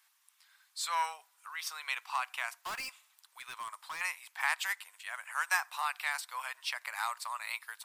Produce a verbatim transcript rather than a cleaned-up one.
So, I recently made a podcast buddy. We live on a planet. He's Patrick, and if you haven't heard that podcast, go ahead and check it out. It's on Anchor. It's